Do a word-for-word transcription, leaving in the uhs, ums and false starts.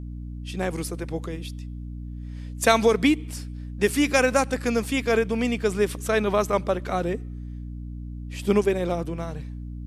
și n-ai vrut să te pocăiești. Ți-am vorbit de fiecare dată când în fiecare duminică îți lăsai nevasta în parcare și tu nu veneai la adunare.